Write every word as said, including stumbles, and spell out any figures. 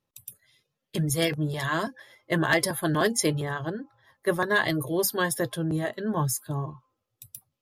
Im selben Jahr, im Alter von neunzehn Jahren, gewann er ein Großmeisterturnier in Moskau.